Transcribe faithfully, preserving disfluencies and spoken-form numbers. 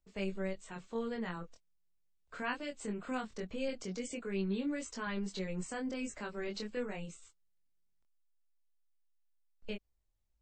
favorites have fallen out. Kravitz and Croft appeared to disagree numerous times during Sunday's coverage of the race.